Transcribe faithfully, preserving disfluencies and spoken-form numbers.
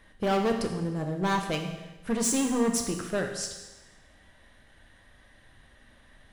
They all looked at one another, laughing, for to see who would speak first.